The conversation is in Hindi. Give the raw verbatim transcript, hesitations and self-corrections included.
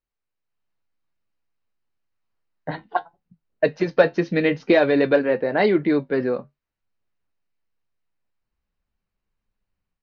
पच्चीस पच्चीस मिनट्स के अवेलेबल रहते हैं ना यूट्यूब पे जो।